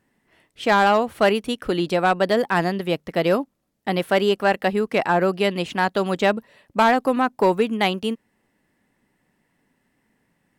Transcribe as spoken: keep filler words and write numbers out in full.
શાળાઓ ફરીથી ખુલી જવા બદલ આનંદ વ્યક્ત કર્યો અને ફરી એકવાર કહ્યું કે આરોગ્ય નિષ્ણાતો મુજબ બાળકોમાં કોવિડ નાઇન્ટીન